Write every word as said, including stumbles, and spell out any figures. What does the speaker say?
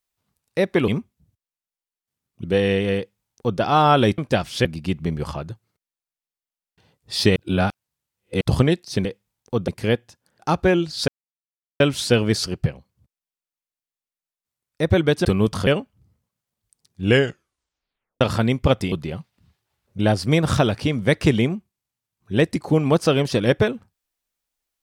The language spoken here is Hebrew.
אפלים, בהודעה לעיתים תאפשר גיגית במיוחד, שלתוכנית שעוד נקראת אפל Self Service Repair. אפל בעצם עיתונות חבר לצרכנים פרטיים הודיע להזמין חלקים וכלים לתיקון מוצרים של אפל